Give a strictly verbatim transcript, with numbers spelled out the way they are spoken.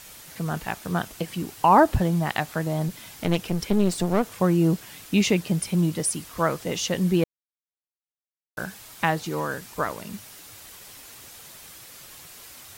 after month after month. If you are putting that effort in and it continues to work for you, you should continue to see growth. It shouldn't be as you're growing.